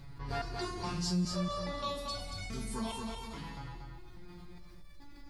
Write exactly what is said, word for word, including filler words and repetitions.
The frog.